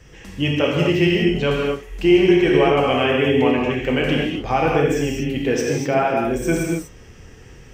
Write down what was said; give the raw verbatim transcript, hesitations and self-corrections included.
ये तभी दिखेगी जब केंद्र के द्वारा बनाई गई मॉनिटरिंग कमेटी भारत एनसीईपी की टेस्टिंग का एनालिसिस